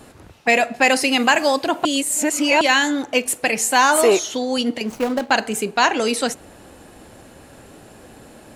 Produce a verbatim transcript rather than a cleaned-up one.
Pero, pero sin embargo, otros países sí han expresado sí. su intención de participar. Lo hizo